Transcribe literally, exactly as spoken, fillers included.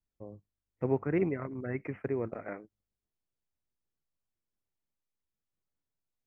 اه. طب وكريم يا عم هيجي فري ولا يعني؟